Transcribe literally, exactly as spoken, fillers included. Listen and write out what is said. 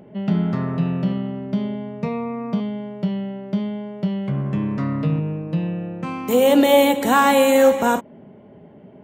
Deme caiu pra